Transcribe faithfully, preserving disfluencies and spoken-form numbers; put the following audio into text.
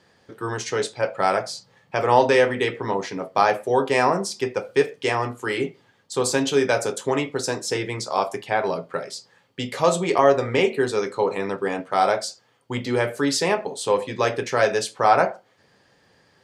Groomer's Choice Pet Products have an all-day, everyday promotion of buy four gallons, get the fifth gallon free. So essentially that's a twenty percent savings off the catalog price. Because we are the makers of the Coat Handler brand products, we do have free samples. So if you'd like to try this product,